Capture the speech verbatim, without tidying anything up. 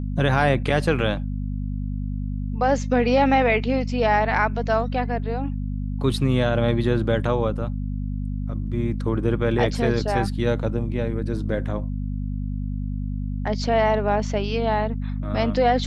अरे हाय, क्या चल रहा है? बस बढ़िया। मैं बैठी हुई थी यार, आप बताओ क्या कर रहे हो। कुछ नहीं यार, मैं भी जस्ट बैठा हुआ था। अभी थोड़ी देर पहले अच्छा एक्सरसाइज अच्छा। एक्सरसाइज किया, ख़त्म किया, अभी जस्ट बैठा हूँ। अच्छा यार, वाह सही है यार। मैंने हाँ। तो यार